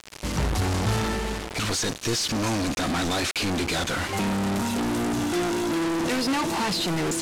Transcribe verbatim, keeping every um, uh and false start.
It was at this moment that my life came together. There was no question it was